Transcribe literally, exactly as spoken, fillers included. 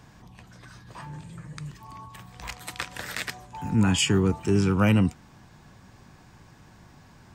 I'm not sure what this is, a random